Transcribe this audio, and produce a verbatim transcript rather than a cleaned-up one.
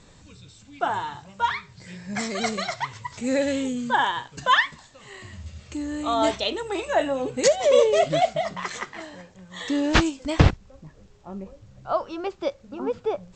Papa. Cười. Papa. Cười. Ờ, chảy nước miếng rồi luôn. Cười. Nè. Ôm đi. Oh, you missed it. You missed it.